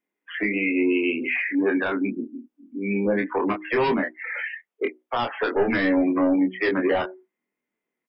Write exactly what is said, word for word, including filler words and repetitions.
si, una riformazione e passa come un, un insieme di atti